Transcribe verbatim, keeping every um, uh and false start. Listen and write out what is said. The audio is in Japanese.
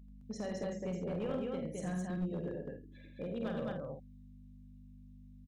再生水準 よんてんさんに による、えー、今の